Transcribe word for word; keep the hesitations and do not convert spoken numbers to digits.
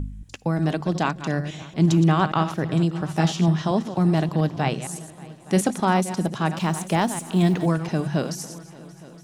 or a medical doctor and do not offer any professional health or medical advice. This applies to the podcast guests and or co-hosts.